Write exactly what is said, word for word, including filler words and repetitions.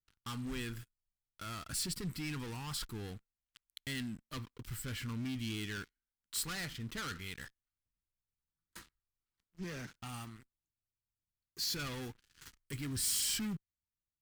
I'm with uh, assistant dean of a law school and a, a professional mediator slash interrogator. Yeah. Um. So, like, it was super